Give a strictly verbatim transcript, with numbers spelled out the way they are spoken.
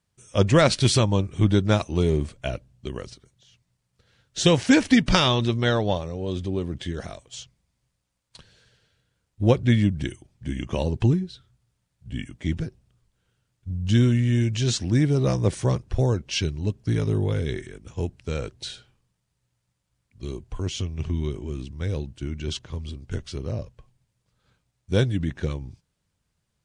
addressed to someone who did not live at the residence. So fifty pounds of marijuana was delivered to your house. What do you do? Do you call the police? Do you keep it? Do you just leave it on the front porch and look the other way and hope that the person who it was mailed to just comes and picks it up? Then you become